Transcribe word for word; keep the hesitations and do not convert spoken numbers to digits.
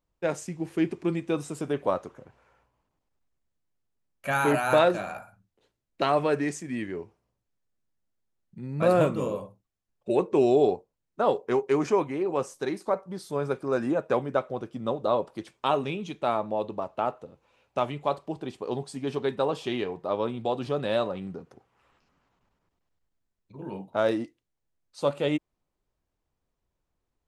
G T A V feito pro Nintendo sessenta e quatro, cara. Foi base... Caraca. Tava nesse nível. Mas Mano, rodou. rodou. Não, eu, eu joguei umas três, quatro missões daquilo ali, até eu me dar conta que não dava, porque, tipo, além de estar modo batata, tava em quatro por três. Tipo, eu não conseguia jogar em tela cheia, eu tava em modo janela ainda, pô. Ô louco. Aí, só que aí